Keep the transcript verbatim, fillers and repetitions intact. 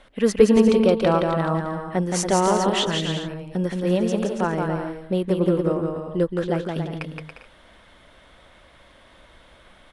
It was beginning to get dark now, and the stars were shining, and the flames of the fire made the willow look like ink.